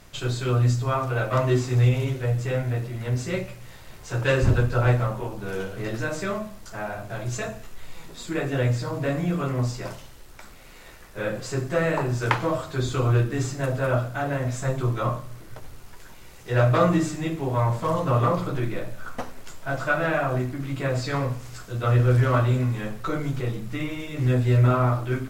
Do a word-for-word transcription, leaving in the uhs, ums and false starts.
sur l'histoire de la bande dessinée vingtième vingt et unième siècle. Sa thèse de doctorat est en cours de réalisation à Paris sept, sous la direction d'Annie Renonciat. Euh, cette thèse porte sur le dessinateur Alain Saint-Augan et la bande dessinée pour enfants dans l'entre-deux-guerres. À travers les publications dans les revues en ligne Comicalité, neuvième art deux